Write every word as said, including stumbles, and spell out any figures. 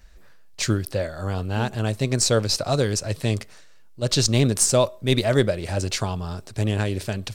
truth there around that. And I think in service to others, I think let's just name it. So maybe everybody has a trauma, depending on how you defend,